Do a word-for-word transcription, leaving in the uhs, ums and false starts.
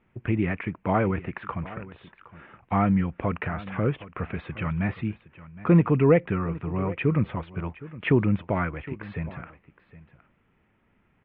Pediatric Bioethics Conference. I'm your podcast host, Professor John Massey, Clinical Director of the Royal Children's Hospital Children's Bioethics Centre.